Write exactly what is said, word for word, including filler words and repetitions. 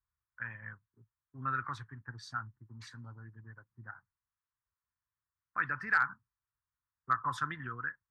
è una delle cose più interessanti che mi sembra da rivedere a Tirana. Poi da Tirana la cosa migliore